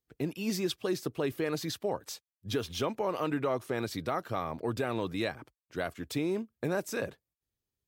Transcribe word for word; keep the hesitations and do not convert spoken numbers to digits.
and easiest place to play fantasy sports. Just jump on underdog fantasy dot com or download the app, draft your team, and that's it.